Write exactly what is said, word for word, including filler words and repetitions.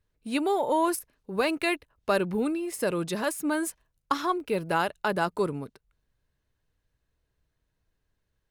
یِمَو اوس وینکٹ پربھوٕنۍ سروجاہَس منٛز اَہَم کِردار ادا کوٚرمُت۔